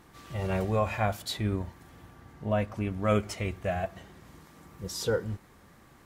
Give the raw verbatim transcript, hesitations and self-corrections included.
and I will have to likely rotate that a certain